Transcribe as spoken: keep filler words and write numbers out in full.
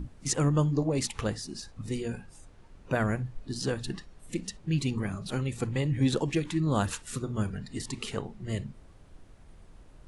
These are among the waste places of the earth, barren, deserted, fit meeting grounds only for men whose object in life for the moment is to kill men.